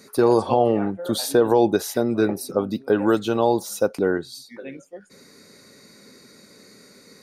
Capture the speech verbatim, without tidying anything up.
Still home to several descendants of the original settlers.